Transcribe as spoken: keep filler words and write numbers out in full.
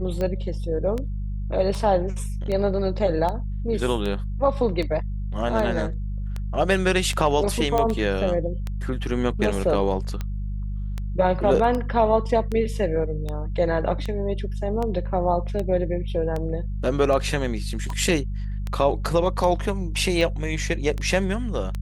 Muzları kesiyorum. Öyle servis. Yanına da Nutella. Güzel Mis. oluyor. Waffle gibi. Aynen aynen. Aynen. Ama benim böyle hiç kahvaltı Waffle şeyim falan yok çok ya. severim. Kültürüm yok benim öyle Nasıl? kahvaltı. Ben kah- Böyle ben kahvaltı yapmayı seviyorum ya. Genelde akşam yemeği çok sevmem de kahvaltı böyle benim için önemli. ben böyle akşam yemek için. Çünkü şey kah- klaba kalkıyorum bir şey yapmaya üşer, ya- üşenmiyorum da.